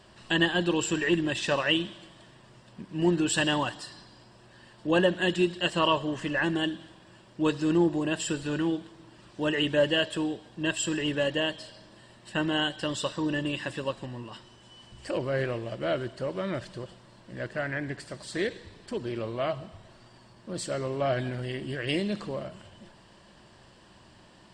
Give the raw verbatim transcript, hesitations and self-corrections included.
أنا أدرس العلم الشرعي منذ سنوات ولم أجد أثره في العمل، والذنوب نفس الذنوب والعبادات نفس العبادات، فما تنصحونني حفظكم الله؟ توبة إلى الله، باب التوبة مفتوح. إذا كان عندك تقصير توب إلى الله واسأل الله أنه يعينك و